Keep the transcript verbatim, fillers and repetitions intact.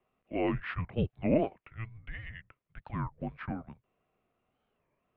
I should hope not, indeed, declared one Sherman.